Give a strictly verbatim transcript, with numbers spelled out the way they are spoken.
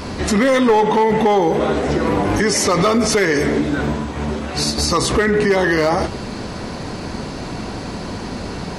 कितने लोगों को इस सदन से सस्पेंड किया गया